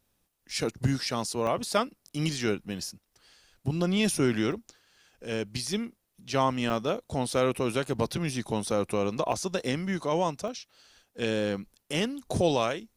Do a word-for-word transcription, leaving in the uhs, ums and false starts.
büyük şansı var abi. Sen İngilizce öğretmenisin. Bunu da niye söylüyorum? Ee, bizim camiada, konservatuvar, özellikle Batı müziği konservatuvarında aslında en büyük avantaj e, en kolay